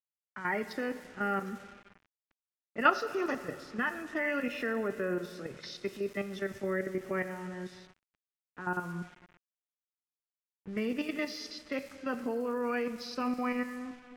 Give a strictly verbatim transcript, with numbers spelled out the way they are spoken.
I took. Um, it also came with this. Not entirely sure what those like sticky things are for, to be quite honest. Um, maybe just stick the Polaroid somewhere.